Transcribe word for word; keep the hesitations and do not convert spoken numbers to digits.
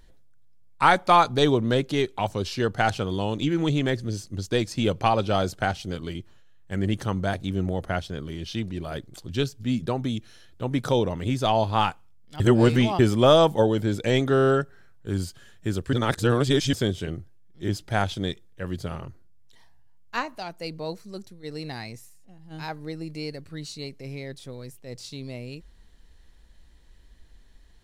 I thought they would make it off of sheer passion alone. Even when he makes mis- mistakes, he apologized passionately, and then he come back even more passionately. And she'd be like, "Just be, don't be, don't be cold on me. He's all hot. Okay, either with his love or with his anger, his his appreciation is passionate every time." I thought they both looked really nice. Uh-huh. I really did appreciate the hair choice that she made.